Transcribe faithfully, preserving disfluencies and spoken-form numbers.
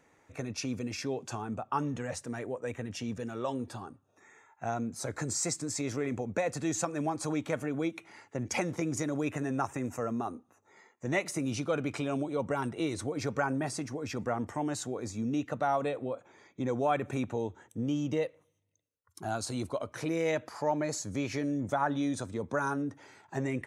can achieve in a short time, but underestimate what they can achieve in a long time. Um, so consistency is really important. Better to do something once a week every week than ten things in a week and then nothing for a month. The next thing is you've got to be clear on what your brand is. What is your brand message? What is your brand promise? What is unique about it? What, you know, why do people need it? Uh, so you've got a clear promise, vision, values of your brand, and then